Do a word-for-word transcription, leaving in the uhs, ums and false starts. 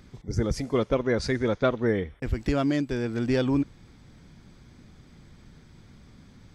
Desde las cinco de la tarde a seis de la tarde. Efectivamente, desde el día lunes.